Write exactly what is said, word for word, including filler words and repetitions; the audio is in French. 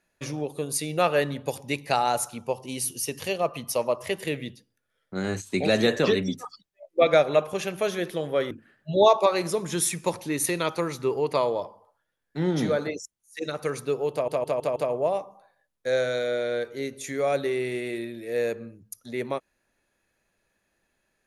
jours, comme c'est une arène, ils portent des casques, ils portent, ils- c'est très rapide, ça va très très vite. Ouais, c'était On fait, gladiateur j'ai limite. déjà fait une bagarre. La prochaine fois, je vais te l'envoyer. Moi, par exemple, je supporte les Senators de Ottawa. Tu as Hmm. les Senators de Ottawa, Ottawa, euh, et tu as les, euh, les